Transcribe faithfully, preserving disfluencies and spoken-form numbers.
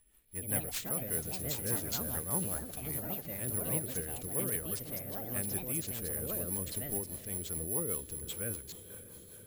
It never struck her that Miss Vesey had her own life to live, and her own affairs to worry over, and that these affairs were the most important things in the world to Miss Vesey.